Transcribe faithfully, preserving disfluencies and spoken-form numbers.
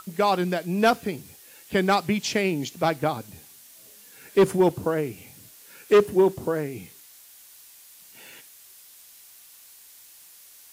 God, and that nothing cannot be changed by God. If we'll pray. If we'll pray.